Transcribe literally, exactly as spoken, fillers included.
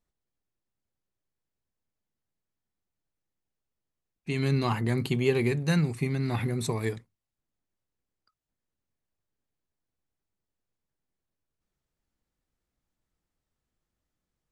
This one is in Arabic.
في منه احجام كبيرة جدا وفي منه احجام صغيرة.